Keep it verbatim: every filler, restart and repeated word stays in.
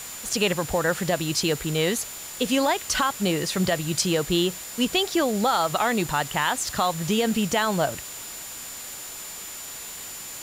Investigative reporter for W T O P News. If you like top news from W T O P, we think you'll love our new podcast called the D M V Download.